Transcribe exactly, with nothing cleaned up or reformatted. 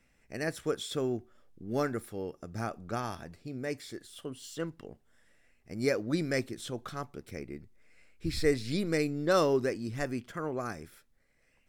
And that's what's so wonderful about God. He makes it so simple, and yet we make it so complicated. He says, ye may know that ye have eternal life,